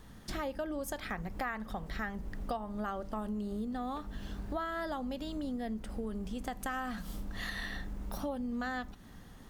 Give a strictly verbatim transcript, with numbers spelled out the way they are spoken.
ชัยก็รู้สถานการณ์ของทางกองเราตอนนี้เนาะว่าเราไม่ได้มีเงินทุนที่จะจ้างคนมาก